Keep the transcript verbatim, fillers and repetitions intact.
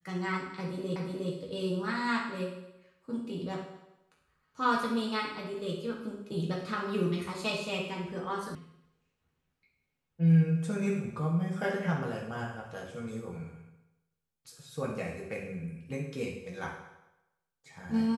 กับงานอดิเรกอดิเรกตัวเองมากเลยคุณตีแบบพอจะมีงานอดิเรกที่แบบคุณตีแบบทำอยู่ไหมคะแชร์แชร์กันเผื่ออ้อสนอืมช่วงนี้ผมก็ไม่ค่อยได้ทำอะไรมากครับแต่ช่วงนี้ผมส่วนใหญ่จะเป็นเล่นเกมเป็นหลักใช่อืม